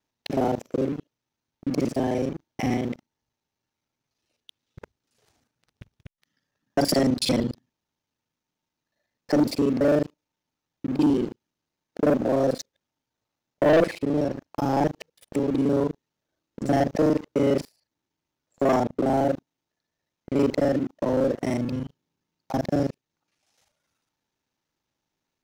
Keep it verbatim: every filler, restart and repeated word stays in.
powerful desire and essential. Consider the proposed Offshore Art Studio, whether it's for plot, written or any other